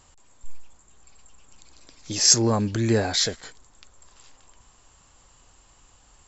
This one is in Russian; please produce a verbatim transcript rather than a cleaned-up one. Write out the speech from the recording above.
ислам бляшек